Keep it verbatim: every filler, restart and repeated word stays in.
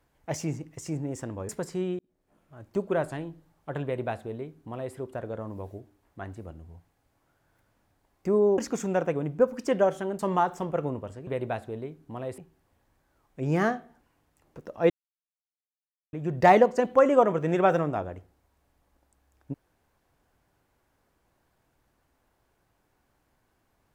एसिनेसन भयो। त्यसपछि त्यो कुरा चाहिँ अटल बिहारी वाजपेयीले मलाई यसरी उपचार गराउनु भएको मान्छे भन्नुभयो। त्यो यसको सुन्दरता के भने व्यपक्ष डरसँग संवाद सम्पर्क हुनुपर्छ कि बिहारी वाजपेयीले मलाई यहाँ यो डायलग चाहिँ पहिले गर्नु पर्थ्यो निर्वाचनभन्दा अगाडि।